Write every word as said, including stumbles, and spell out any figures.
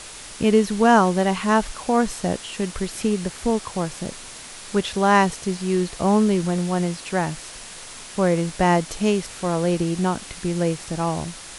It is well that a half corset should precede the full corset, which last is used only when one is dressed, for it is bad taste for a lady not to be laced at all.